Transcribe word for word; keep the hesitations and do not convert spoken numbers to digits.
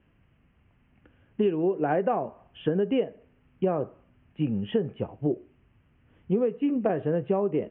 例如来到神的殿，要谨慎脚步，因为敬拜神的焦点